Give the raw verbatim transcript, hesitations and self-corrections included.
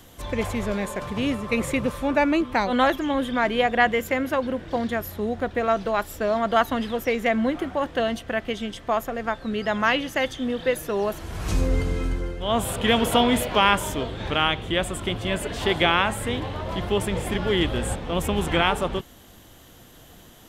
Precisam nessa crise, tem sido fundamental. Nós do Mãos de Maria agradecemos ao Grupo Pão de Açúcar pela doação. A doação de vocês é muito importante para que a gente possa levar comida a mais de sete mil pessoas. Nós queríamos só um espaço para que essas quentinhas chegassem e fossem distribuídas. Então nós somos gratos a todos.